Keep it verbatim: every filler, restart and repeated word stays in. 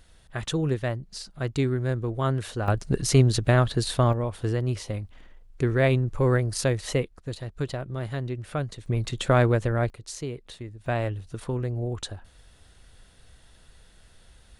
At all events, I do remember one flood that seems about as far off as anything, the rain pouring so thick that I put out my hand in front of me to try whether I could see it through the veil of the falling water.